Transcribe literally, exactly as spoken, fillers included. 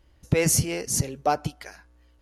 Especie selvática.